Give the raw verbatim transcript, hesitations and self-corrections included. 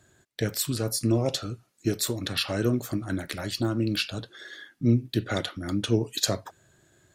Der Zusatz "Norte" wird zur Unterscheidung von einer gleichnamigen Stadt im Departamento Itapú.